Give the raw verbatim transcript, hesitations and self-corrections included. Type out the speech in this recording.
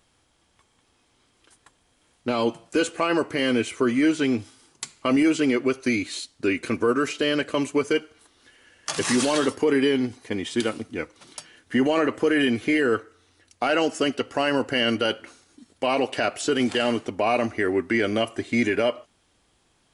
Now this primer pan is for using, I'm using it with the, the converter stand that comes with it. If you wanted to put it in, can you see that? Yeah. If you wanted to put it in here, I don't think the primer pan, that bottle cap sitting down at the bottom here, would be enough to heat it up.